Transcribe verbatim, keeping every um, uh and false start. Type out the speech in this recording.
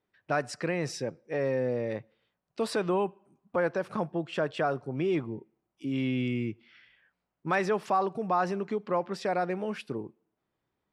da descrença, é, o torcedor pode até ficar um pouco chateado comigo, e, mas eu falo com base no que o próprio Ceará demonstrou.